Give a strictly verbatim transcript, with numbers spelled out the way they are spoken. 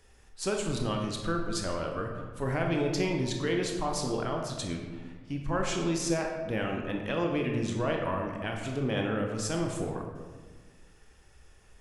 Such was not his purpose, however, for having attained his greatest possible altitude, he partially sat down and elevated his right arm after the manner of a semaphore.